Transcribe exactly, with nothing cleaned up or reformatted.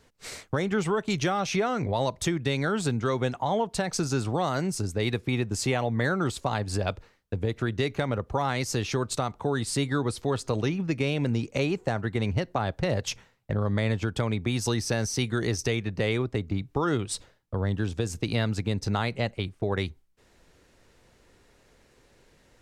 Rangers rookie Josh Young walloped two dingers and drove in all of Texas's runs as they defeated the Seattle Mariners five zip. The victory did come at a price as shortstop Corey Seager was forced to leave the game in the eighth after getting hit by a pitch. Interim manager Tony Beasley says Seager is day-to-day with a deep bruise. The Rangers visit the M's again tonight at eight forty.